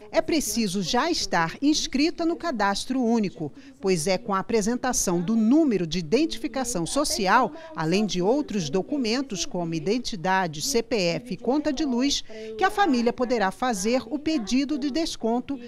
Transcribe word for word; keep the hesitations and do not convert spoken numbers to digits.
É preciso já estar inscrita no Cadastro Único, pois é com a apresentação do número de identificação social, além de outros documentos como identidade, C P F e conta de luz, que a família poderá fazer o pedido de desconto